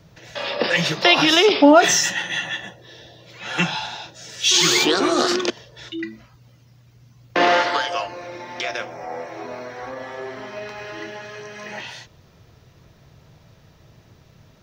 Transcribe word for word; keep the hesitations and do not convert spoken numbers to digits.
Thank you, boss. Thank you, Lee. What? Sure. Luego, get him.